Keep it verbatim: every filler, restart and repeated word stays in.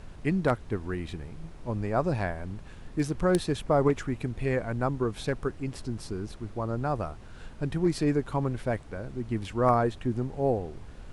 Inductive reasoning, on the other hand, is the process by which we compare a number of separate instances with one another, until we see the common factor that gives rise to them all.